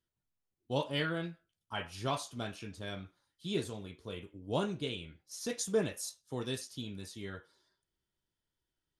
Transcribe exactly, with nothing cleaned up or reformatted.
Well, Aaron, I just mentioned him. He has only played one game, six minutes for this team this year.